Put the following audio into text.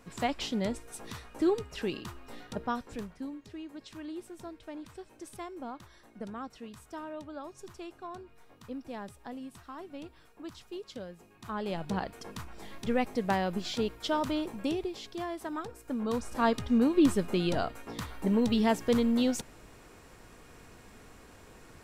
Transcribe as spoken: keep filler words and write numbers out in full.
Perfectionists, Dhoom three. Apart from Dhoom three, which releases on twenty-fifth December, the Madhuri starrer will also take on Imtiaz Ali's Highway, which features Alia Bhatt. Directed by Abhishek Chaubey, De Ishqiya is amongst the most hyped movies of the year. The movie has been in news